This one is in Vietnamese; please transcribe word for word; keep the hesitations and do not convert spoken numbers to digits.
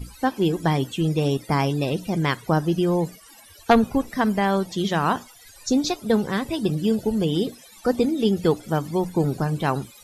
phát biểu bài chuyên đề tại lễ khai mạc qua video. Ông Kurt Campbell chỉ rõ, chính sách Đông Á-Thái Bình Dương của Mỹ có tính liên tục và vô cùng quan trọng.